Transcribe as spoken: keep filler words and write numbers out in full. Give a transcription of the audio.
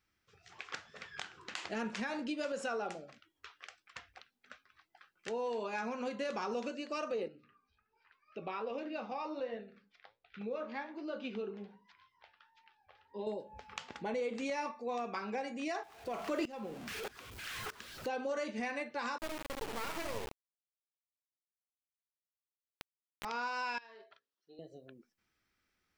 এখন ফ্যান কিভাবে চালামো? ও এখন হইতে ভালো করে করবেন তো ভালো হইলে হলেন মোর ফ্যানগুলো কি করবো? ও মানে এই দিয়া বাঙ্গারি দিয়া চটকটি খামো তাই মোর এই ফ্যানের টাহা ঠিক আছে।